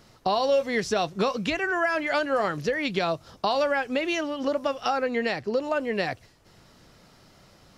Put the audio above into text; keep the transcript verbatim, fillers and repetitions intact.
All over yourself. Go get it around your underarms. There you go. All around. Maybe a little bit out on your neck. A little on your neck.